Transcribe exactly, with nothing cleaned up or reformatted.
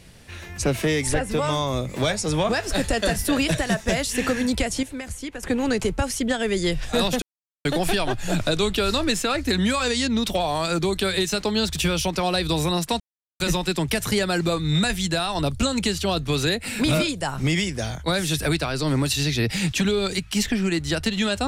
Ça fait exactement. Ça ouais, ça se voit. Ouais, parce que t'as, t'as le sourire, t'as la pêche, c'est communicatif. Merci, parce que nous, on n'était pas aussi bien réveillés. Ah non, je te... Je confirme. Donc euh, non mais c'est vrai que t'es le mieux réveillé de nous trois hein. Donc euh, et ça tombe bien parce que tu vas chanter en live dans un instant. Présenter ton quatrième album Ma Vida. On a plein de questions à te poser. Mi Vida. Euh, Mi Vida. Ouais, je... ah oui t'as raison mais moi tu sais que j'ai. Tu le. Et qu'est-ce que je voulais te dire? T'es du matin?